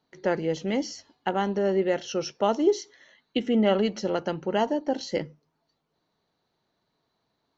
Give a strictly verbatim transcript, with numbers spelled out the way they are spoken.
victòries més, a banda de diversos podis, i finalitza la temporada tercer.